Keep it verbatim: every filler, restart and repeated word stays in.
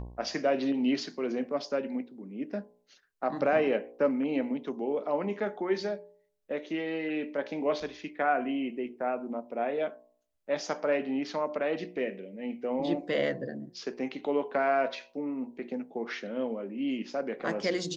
A cidade de Nice, por exemplo, é uma cidade muito bonita. A uhum. praia também é muito boa. A única coisa é que, para quem gosta de ficar ali deitado na praia, essa praia de Nice é uma praia de pedra, né? Então, de pedra, né? Você tem que colocar, tipo, um pequeno colchão ali, sabe? Aquelas... Aqueles de